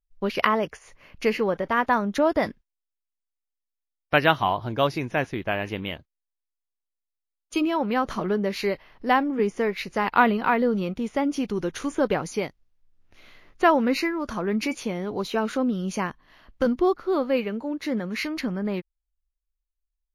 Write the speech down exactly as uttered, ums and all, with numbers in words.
我是 Alex， 这是我的搭档 Jordan。大家好，很高兴再次与大家见面。今天我们要讨论的是 Lam Research 在二零二六年第三季度的出色表现。在我们深入讨论之前，我需要说明一下，本播客为人工智能生成的内容。